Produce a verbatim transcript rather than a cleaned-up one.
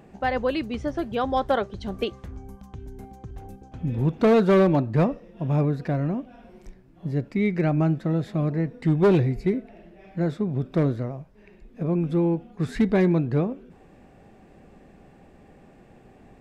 पारे बोली विशेषज्ञ मत रखिछन्ति। भूतल जल मध्य अभाव कारण जति ग्रामांचल सहर में ट्यूबवेल होती सब भूतल जल एवं जो कृषि पाई मध्य